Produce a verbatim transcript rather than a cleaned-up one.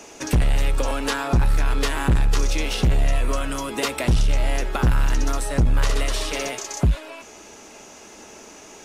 Con navaja me acuchillé, bonus de calle pa' no ser mal leche.